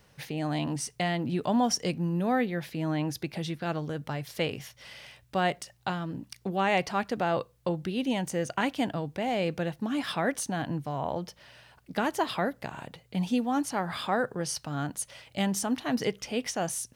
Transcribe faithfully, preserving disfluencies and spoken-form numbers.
feelings, and you almost ignore your feelings because you've got to live by faith. But um, why I talked about obedience is I can obey, but if my heart's not involved, God's a heart God, and he wants our heart response. And sometimes it takes us